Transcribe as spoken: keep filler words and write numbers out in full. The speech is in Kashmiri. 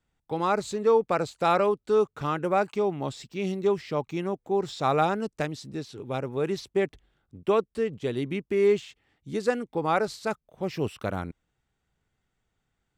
کُمار سٕنٛدٮ۪و پرستارو تہٕ کھانڈوا كیو موسیقی ہٕنٛدٮ۪و شوقیٖنو کوٚر سالانہٕ تٔمۍ سٕنٛدِس وروٲرِس پٮ۪ٹھ دۄد تہٕ جلیبی پیش، یہِ زن کُمارس سخ خۄش اوس کران۔